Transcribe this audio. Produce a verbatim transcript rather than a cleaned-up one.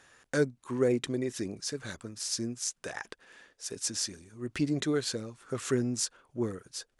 "A great many things have happened since that," said Cecilia, repeating to herself her friend's words.